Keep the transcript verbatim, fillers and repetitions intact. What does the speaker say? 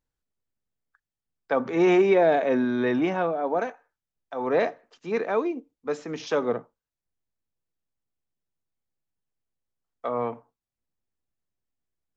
طب ايه هي اللي ليها ورق، اوراق كتير قوي بس مش شجرة؟ اه.